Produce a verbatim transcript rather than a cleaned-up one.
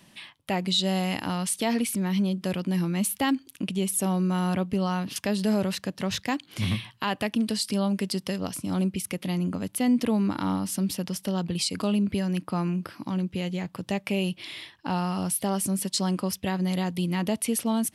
Takže uh, stiahli si ma hneď do rodného mesta, kde som uh, robila z každého rožka troška. Uh-huh. A takýmto štýlom, keďže to je vlastne olympijské tréningové centrum, uh, som sa dostala bližšie k olympionikom, k olympiáde ako takej. Uh, stala som sa členkou správnej rady nadácie Slovenskej